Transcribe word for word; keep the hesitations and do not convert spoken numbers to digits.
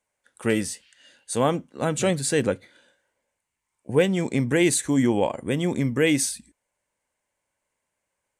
Crazy. So I'm I'm trying to say, like, when you embrace who you are, when you embrace